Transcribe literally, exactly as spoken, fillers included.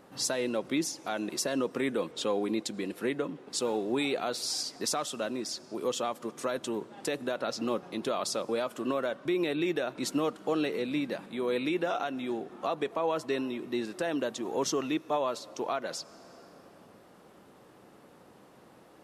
saying no peace and saying no freedom. So we need to be in freedom. So we as the South Sudanese, we also have to try to take that as note into ourselves. We have to know that being a leader is not only a leader. You're a leader and you have the powers, then you, there's a time that you also leave powers to others.